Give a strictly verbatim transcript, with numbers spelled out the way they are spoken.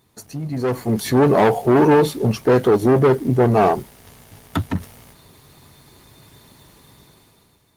Die Dynastie dieser Funktion auch Horus und später Sobek übernahm.